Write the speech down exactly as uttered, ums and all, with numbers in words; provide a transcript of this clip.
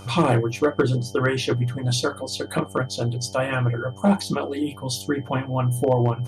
Pi, which represents the ratio between a circle's circumference and its diameter, approximately equals three point one four one